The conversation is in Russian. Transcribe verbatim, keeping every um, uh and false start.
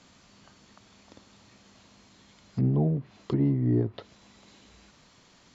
ну привет